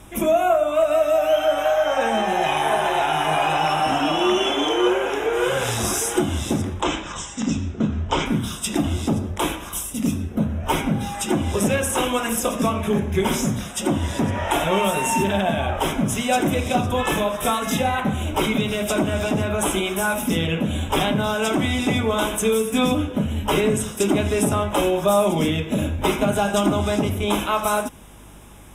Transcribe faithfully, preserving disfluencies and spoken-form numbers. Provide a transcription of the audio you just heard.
Was there someone in Top Gun called Goose? There was, yeah. See, I pick up on pop culture, even if I've never, never seen that film. And all I really want to do is to get this song over with, because I don't know anything about